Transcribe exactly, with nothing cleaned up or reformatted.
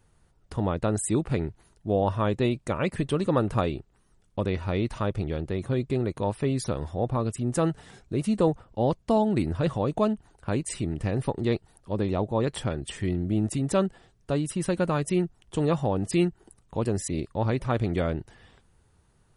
同埋鄧小平和諧地解決咗呢個問題。我哋喺太平洋地區經歷過非常可怕嘅戰爭，你知道我當年喺海軍喺潛艇服役，我哋有過一場全面戰爭，第二次世界大戰，仲有韓戰。嗰陣時我喺太平洋，